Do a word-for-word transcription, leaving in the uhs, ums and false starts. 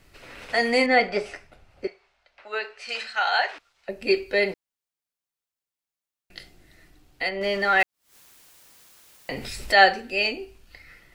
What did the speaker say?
And then I just work too hard, I get burnt. And then I start again.